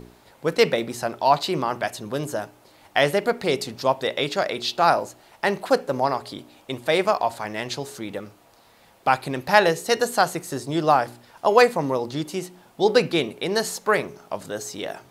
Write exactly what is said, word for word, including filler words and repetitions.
with their baby son Archie Mountbatten Windsor, as they prepared to drop their H R H styles and quit the monarchy in favour of financial freedom. Buckingham Palace said the Sussexes' new life away from royal duties will begin in the spring of this year.